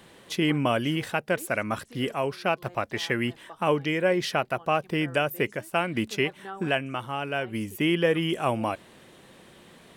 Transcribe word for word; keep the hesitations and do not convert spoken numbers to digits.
چې مالی خطر سره مخ دي او شاته پاتې شوي او ډیری شاته پاتې داسې کسان دي چې لنډمهاله ویزې لري او مال